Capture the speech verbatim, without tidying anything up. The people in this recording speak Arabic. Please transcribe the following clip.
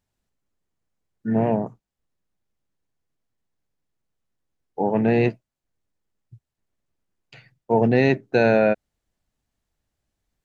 ما أغنية أغنية